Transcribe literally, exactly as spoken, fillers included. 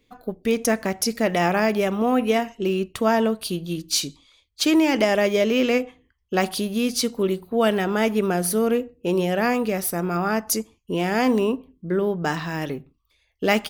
kupita katika daraja moja liitwalo Kijichi. Chini ya daraja lile la Kijichi kulikuwa na maji mazuri yenye rangi ya samawati, yaani bluu bahari. Lakini